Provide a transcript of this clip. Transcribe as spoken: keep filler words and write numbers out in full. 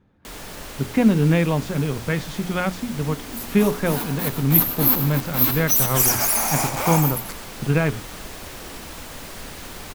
We kennen de Nederlandse en de Europese situatie. Er wordt veel geld in de economie gepompt om mensen aan het werk te houden en te voorkomen dat bedrijven